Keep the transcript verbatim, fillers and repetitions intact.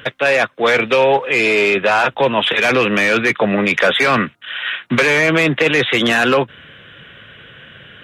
acta de acuerdo eh, dada a conocer a los medios de comunicación. Brevemente les señalo